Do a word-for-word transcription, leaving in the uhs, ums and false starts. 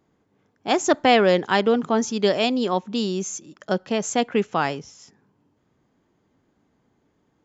as a parent I don't consider any of these a sacrifice